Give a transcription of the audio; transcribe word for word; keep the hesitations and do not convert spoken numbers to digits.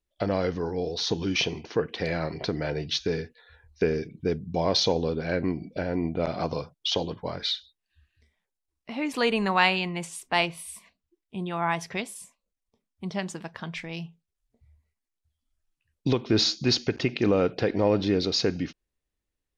an overall solution for a town to manage their their their biosolid and and uh, other solid waste. Who's leading the way in this space in your eyes, Chris, in terms of a country? Look, this this particular technology, as I said before,